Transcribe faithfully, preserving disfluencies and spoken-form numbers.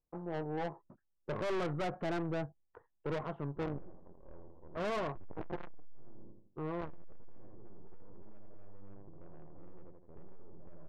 الله الله. تخلص بقى الكلام ده تروح عشان تنزل. اه اه